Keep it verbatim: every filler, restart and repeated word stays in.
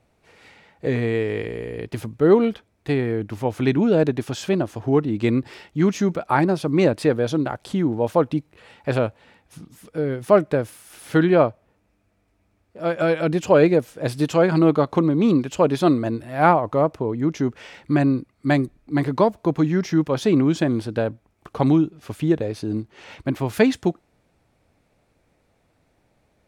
Øh, det er for bøvlet. Det, du får for lidt ud af det, det forsvinder for hurtigt igen. YouTube egner sig mere til at være sådan et arkiv, hvor folk, de, altså, f- øh, folk der følger, og, og, og det tror jeg ikke, altså det tror jeg ikke har noget at gøre kun med min, det tror jeg, det er sådan, man er og gør på YouTube. Man, man, man kan godt gå på YouTube og se en udsendelse, der kom ud for fire dage siden. Men på Facebook,